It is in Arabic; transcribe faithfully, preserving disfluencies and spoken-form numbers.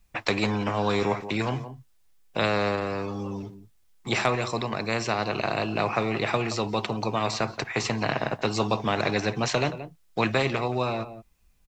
محتاجين إن هو يروح بيهم. آم، يحاول ياخدهم أجازة على الأقل، أو يحاول يحاول يظبطهم جمعة وسبت بحيث إن تتظبط مع الأجازات مثلا. والباقي اللي هو